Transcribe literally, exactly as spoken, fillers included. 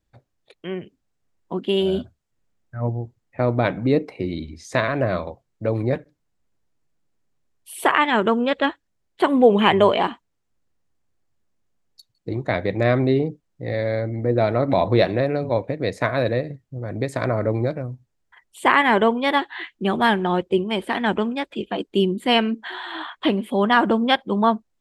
Ừ, ok. À, theo theo bạn biết thì xã nào đông nhất? Xã nào đông nhất á? Trong vùng Hà Ừ, Nội à? tính cả Việt Nam đi. Ờ, bây giờ nó bỏ huyện đấy, nó gộp hết về xã rồi đấy. Bạn biết xã nào đông nhất không? Xã nào đông nhất á? Nếu mà nói tính về xã nào đông nhất thì phải tìm xem thành phố nào đông nhất đúng không?